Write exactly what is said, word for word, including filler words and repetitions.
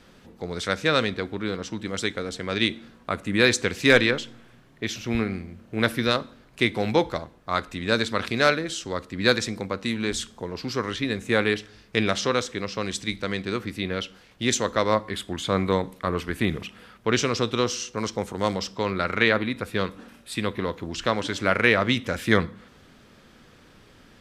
como desgraciadamente ha ocurrido en las últimas décadas en Madrid, actividades terciarias, es un, una ciudad que convoca a actividades marginales o actividades incompatibles con los usos residenciales en las horas que no son estrictamente de oficinas, y eso acaba expulsando a los vecinos. Por eso nosotros no nos conformamos con la rehabilitación, sino que lo que buscamos es la rehabitación